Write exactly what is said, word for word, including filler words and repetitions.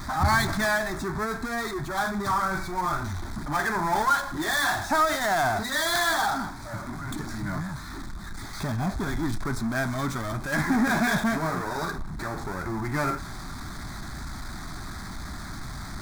All right, Ken, it's your birthday. You're driving the R S one. Am I going to roll it? Yes. Hell yeah. Yeah. Ken, I feel like you just put some bad mojo out there. You want to roll it? Go for it. Ooh, we got it.